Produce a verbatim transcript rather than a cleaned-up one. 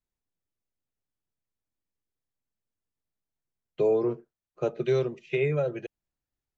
Doğru. Katılıyorum. Şey var bir de.